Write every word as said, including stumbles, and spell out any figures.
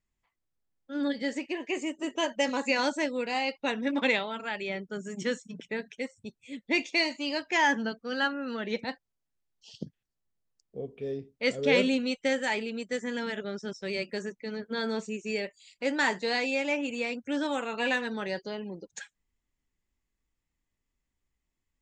No, yo sí creo que sí estoy tan- demasiado segura de cuál memoria borraría, entonces yo sí creo que sí. Me que sigo quedando con la memoria. Ok, Es a que hay ver. límites, hay límites en lo vergonzoso y hay cosas que uno, no, no, sí, sí. de- Es más, yo ahí elegiría incluso borrarle la memoria a todo el mundo.